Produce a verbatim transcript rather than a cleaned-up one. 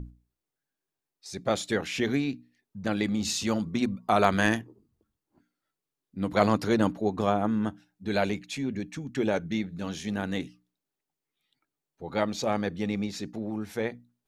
C'est Pasteur Chéri dans l'émission Bible à la main. Nous allons entrer dans le programme de la lecture de toute la Bible dans une année. Le programme ça, mes bien-aimés, c'est pour vous le faire.